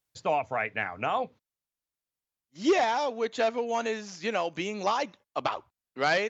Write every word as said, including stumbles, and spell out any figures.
off right now, no? Yeah, whichever one is, you know, being lied about, right?